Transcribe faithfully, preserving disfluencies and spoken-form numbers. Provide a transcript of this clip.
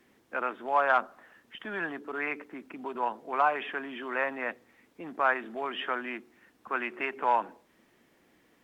razvoja, številni projekti, ki bodo olajšali življenje in pa izboljšali kvaliteto